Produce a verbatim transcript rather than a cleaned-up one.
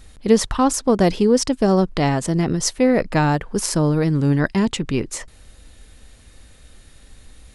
It is possible that he was developed as an atmospheric god with solar and lunar attributes.